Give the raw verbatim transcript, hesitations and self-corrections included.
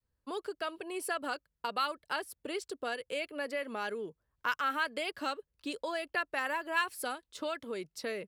मुख्य कम्पनीसभक 'about us' पृष्ठ पर एक नजरि मारू आ अहाँ देखब कि ओ एकटा पैराग्राफसँ छोट होइत छै।